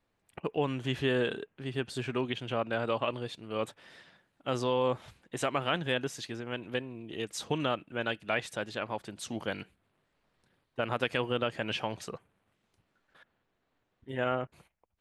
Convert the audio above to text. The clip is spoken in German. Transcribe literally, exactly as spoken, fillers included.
und wie viel, wie viel psychologischen Schaden der halt auch anrichten wird. Also, ich sag mal rein realistisch gesehen, wenn, wenn jetzt hundert Männer gleichzeitig einfach auf den zurennen, dann hat der Gorilla keine Chance. Ja,